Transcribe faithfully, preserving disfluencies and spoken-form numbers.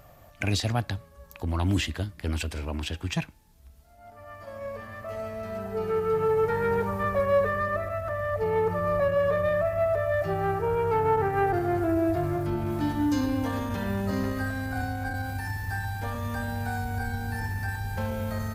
reservata, como la música que nosotros vamos a escuchar.